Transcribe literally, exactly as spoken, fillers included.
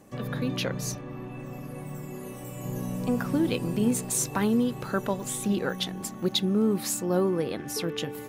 of creatures, including these spiny purple sea urchins, which move slowly in search of